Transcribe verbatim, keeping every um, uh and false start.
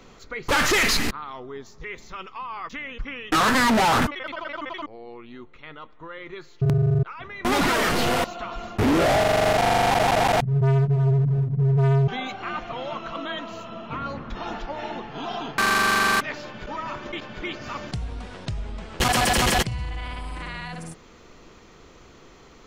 Space. That's it! How is this an R G P? All you can upgrade is... I mean... stuff! The Athor commence! I'll total lol! This crappy piece of...